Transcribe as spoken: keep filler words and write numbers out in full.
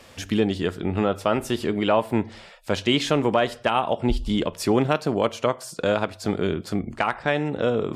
Spiele nicht in hundertzwanzig irgendwie laufen, verstehe ich schon, wobei ich da auch nicht die Option hatte. Watch Dogs äh, habe ich zum, äh, zum gar keinen äh,